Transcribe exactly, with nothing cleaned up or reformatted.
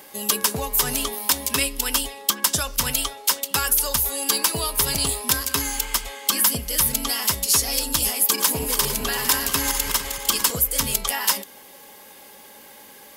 Make me walk funny, make money, chop money, bag so full, make me walk funny. Isn't this not the shiny high stick for me in my heart? It was the name God.